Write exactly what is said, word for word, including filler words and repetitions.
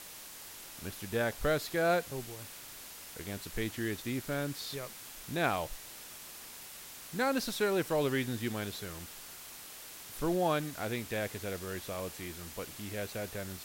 Mister Dak Prescott. Oh, boy. Against the Patriots defense. Yep. Now, not necessarily for all the reasons you might assume. For one, I think Dak has had a very solid season, but he has had tendencies